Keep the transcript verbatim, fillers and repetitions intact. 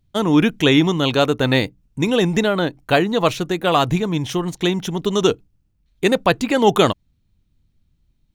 ഞാൻ ഒരു ക്ലെയിമും നൽകാതെ തന്നെ നിങ്ങൾ എന്തിനാണ് കഴിഞ്ഞ വർഷത്തേക്കാൾ അധികം ഇൻഷുറൻസ് ക്ലെയിം ചുമത്തുന്നത്? എന്നെ പറ്റിക്കാൻ നോക്കാണോ?